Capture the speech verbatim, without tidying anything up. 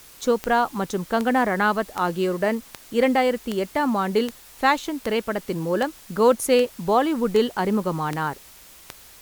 சோப்ரா மற்றும் கங்கனா ரனாவத் ஆகியோருடன் இரண்டாயிரத்தி எட்டாம் ஆண்டில் ஃபேஷன் திரைப்படத்தின் மூலம் கோட்சே பாலிவுட்டில் அறிமுகமானார்.